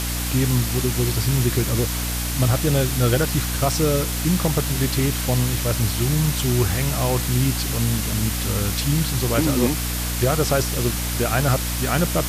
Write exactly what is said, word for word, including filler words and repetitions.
geben, wo, wo sich das hinentwickelt. Also man hat ja eine, eine relativ krasse Inkompatibilität von, ich weiß nicht, Zoom zu Hangout, Meet und, und äh, Teams und so weiter. Mhm. Also ja, das heißt, also der eine hat die eine Plattform,